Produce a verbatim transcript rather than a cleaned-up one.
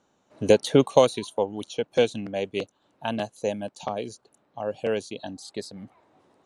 The two causes for which a person may be anathematized are heresy and schism.